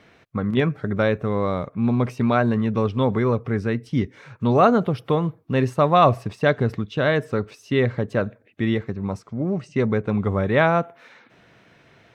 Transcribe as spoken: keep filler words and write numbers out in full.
момент, когда этого м максимально не должно было произойти. Ну ладно то, что он нарисовался, всякое случается, все хотят переехать в Москву, все об этом говорят.